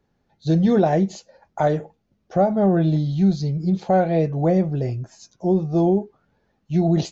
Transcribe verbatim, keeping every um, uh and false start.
The new lights are primarily using infrared wavelengths, although you will